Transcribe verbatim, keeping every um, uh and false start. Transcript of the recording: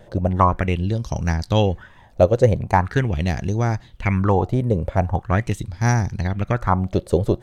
คือมันรอประเด็นเรื่องของ NATO เราก็จะเห็นการเคลื่อนไหวเนี่ยเรียกว่าทำโลที่ หนึ่งพันหกร้อยเจ็ดสิบห้า นะครับแล้วก็ทำจุดสูงสุด